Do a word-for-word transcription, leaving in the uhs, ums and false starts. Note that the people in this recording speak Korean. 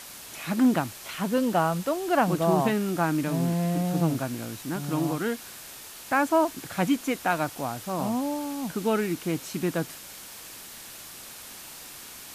작은 감, 작은 감, 동그란 뭐 거, 조생감이라고 네. 조성감이라고 그러시나 어. 그런 거를 따서 가지째 따 갖고 와서 어. 그거를 이렇게 집에다